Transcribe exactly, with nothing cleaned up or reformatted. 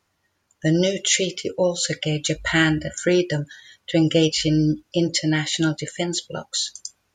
The new treaty also gave Japan the freedom to engage in international defense blocs.